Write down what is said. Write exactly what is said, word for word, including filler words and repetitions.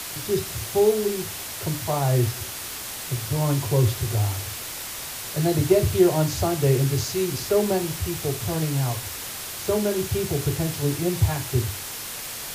just fully comprised of drawing close to God. And then to get here on Sunday and to see so many people turning out, so many people potentially impacted